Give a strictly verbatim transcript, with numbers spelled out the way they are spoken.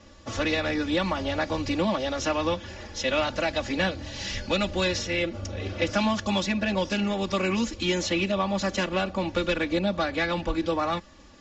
Feria de Mediodía, mañana continúa, mañana sábado será la traca final. Bueno, pues eh, estamos como siempre en Hotel Nuevo Torreluz y enseguida vamos a charlar con Pepe Requena para que haga un poquito balance